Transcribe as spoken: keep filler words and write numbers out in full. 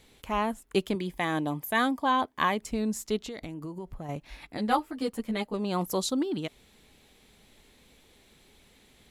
Cast. It can be found on SoundCloud, iTunes, Stitcher, and Google Play. And don't forget to connect with me on social media.